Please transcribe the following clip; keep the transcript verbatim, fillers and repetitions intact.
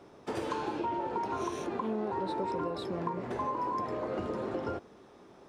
Let's go for this one.